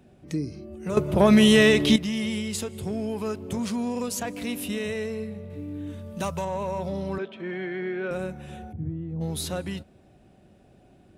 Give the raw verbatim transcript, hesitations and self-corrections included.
Le premier qui dit se trouve toujours sacrifié. D'abord on le tue, puis on s'habitue.